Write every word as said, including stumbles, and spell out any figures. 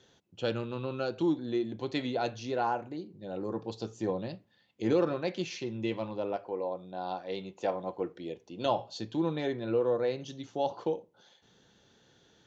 Cioè non, non, non, tu li, li potevi aggirarli nella loro postazione e loro non è che scendevano dalla colonna e iniziavano a colpirti. No, se tu non eri nel loro range di fuoco,